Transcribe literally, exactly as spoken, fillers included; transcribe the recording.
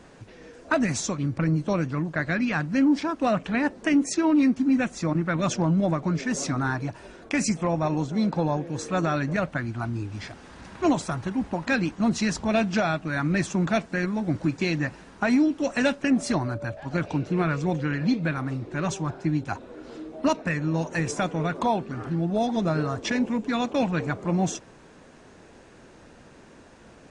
Adesso l'imprenditore Gianluca Calia ha denunciato altre attenzioni e intimidazioni per la sua nuova concessionaria che si trova allo svincolo autostradale di Altavilla Milice. Nonostante tutto, Calì non si è scoraggiato e ha messo un cartello con cui chiede aiuto ed attenzione per poter continuare a svolgere liberamente la sua attività. L'appello è stato raccolto in primo luogo dal Centro Pio La Torre, che ha promosso